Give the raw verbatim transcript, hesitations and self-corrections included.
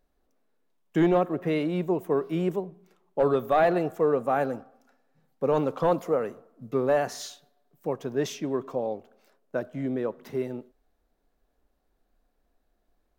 Do not repay evil for evil or reviling for reviling, but on the contrary, bless, for to this you were called, that you may obtain